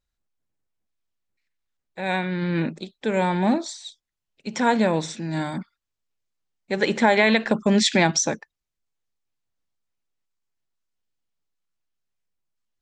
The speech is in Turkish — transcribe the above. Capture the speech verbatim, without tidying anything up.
Em, ilk durağımız İtalya olsun ya. Ya da İtalya ile kapanış mı yapsak?